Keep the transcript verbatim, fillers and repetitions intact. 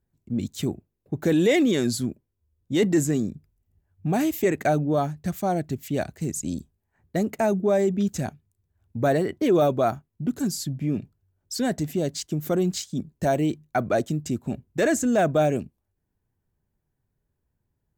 mai kyau, ku kalle ni yanzu yadda zan yi. Mahaifiyar ƙaguwa ta fara tafiya kai tsaye, ɗan ƙaguwa ya bi ta. Ba da daɗewa ba dukansu biyun suna tafiya cikin farin ciki tare a bakin tekun. Darasin labarin